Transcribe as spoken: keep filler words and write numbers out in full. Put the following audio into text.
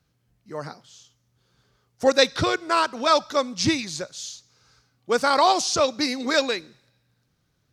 your house. For they could not welcome Jesus without also being willing